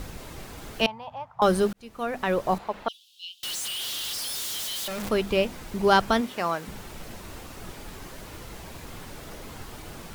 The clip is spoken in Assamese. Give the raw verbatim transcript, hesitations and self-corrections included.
এনে এক অযুক্তিকৰ আৰু অসফল সৈতে গুৱাপান সেৱন